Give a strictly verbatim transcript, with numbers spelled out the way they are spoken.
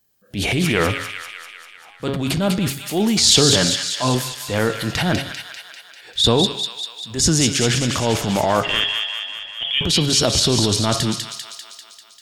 behavior, but we cannot be fully certain of their intent. So, this is a judgment call from our part. The purpose of this episode was not to